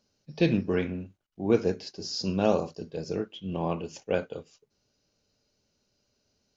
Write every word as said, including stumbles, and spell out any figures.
It didn't bring with it the smell of the desert nor the threat of